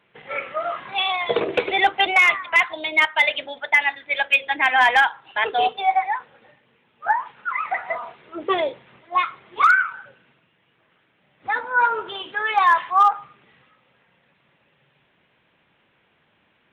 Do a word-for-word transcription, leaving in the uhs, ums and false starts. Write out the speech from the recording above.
Si Lupin na, di ba? Kung may napalagi, pupunta na doon si Lupin doon, halo-halo. Pato. Naku, ang gigil ako.